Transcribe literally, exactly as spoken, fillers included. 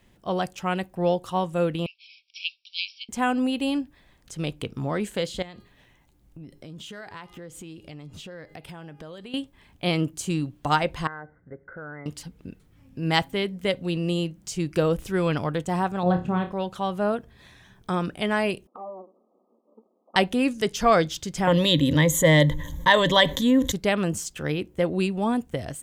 electronic roll call voting take place at town meeting to make it more efficient, ensure accuracy, and ensure accountability, and to bypass the current method that we need to go through in order to have an electronic roll call vote. Um, and I I gave the charge to town meeting. I said, I would like you to demonstrate that we want this.